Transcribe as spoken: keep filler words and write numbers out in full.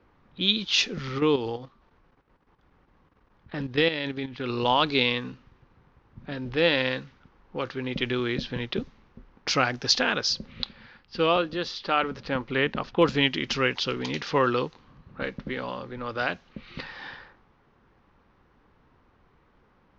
each row, and then we need to log in, and then what we need to do is we need to track the status. So I'll just start with the template. Of course we need to iterate, so we need for loop, right? We all we know that.